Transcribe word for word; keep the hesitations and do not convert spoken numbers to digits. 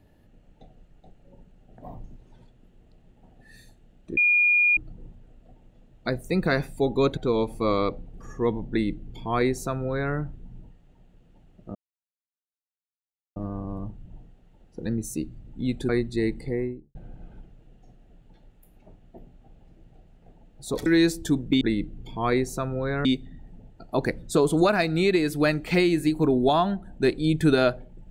I think I forgot of uh, probably pi somewhere. Uh, uh, so let me see. E to I J K. So there is to be pi somewhere. Okay. So so what I need is when k is equal to one, the e to the